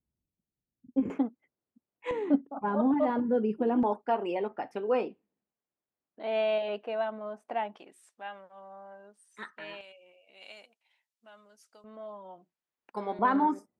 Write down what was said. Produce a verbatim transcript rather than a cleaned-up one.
Vamos jalando, dijo la mosca, ría los cachos el güey. Eh, que vamos tranquis, vamos, Ah, ah. eh, vamos como, Como mm vamos